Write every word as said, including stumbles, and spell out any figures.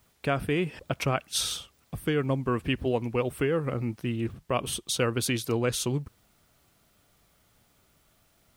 cafe attracts a fair number of people on welfare, and the perhaps services the less so.